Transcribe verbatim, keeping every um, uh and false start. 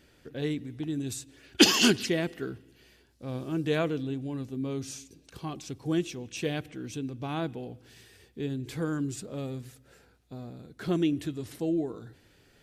eight. We've been in this chapter, uh, undoubtedly one of the most consequential chapters in the Bible in terms of uh, coming to the fore